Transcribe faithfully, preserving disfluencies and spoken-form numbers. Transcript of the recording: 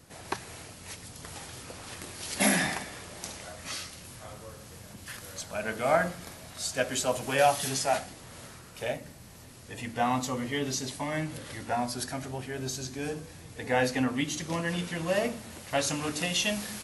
Spider guard. Step yourselves way off to the side. Okay? If you balance over here, this is fine. If your balance is comfortable here, this is good. The guy's going to reach to go underneath your leg. Try some rotation.